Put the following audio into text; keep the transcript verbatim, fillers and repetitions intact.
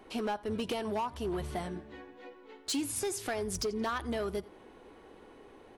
him up and began walking with them. Jesus' friends did not know that